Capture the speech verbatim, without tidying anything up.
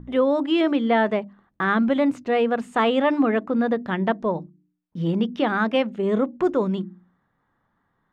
രോഗിയുമില്ലാതെ ambulance driver siren മുഴക്കുന്നത് കണ്ടപ്പോ എനിക്ക് ആകെ വെറുപ്പ് തോന്നി.